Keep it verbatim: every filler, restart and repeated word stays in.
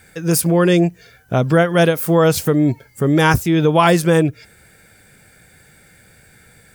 this morning. Uh, Brett read it for us from, from Matthew. The wise men